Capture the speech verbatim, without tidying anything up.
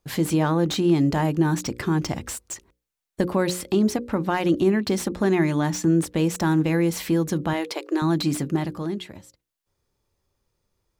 Physiology and Diagnostic Contexts. The course aims at providing interdisciplinary lessons based on various fields of biotechnologies of medical interest.